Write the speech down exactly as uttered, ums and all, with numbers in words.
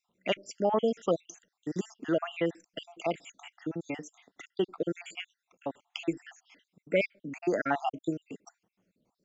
and smaller firms need lawyers and advocate unions to take ownership of cases that they are helping with.